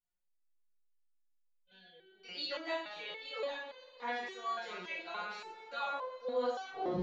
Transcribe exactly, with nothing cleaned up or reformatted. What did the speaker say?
第六章决第六章，它是说这个是的，我。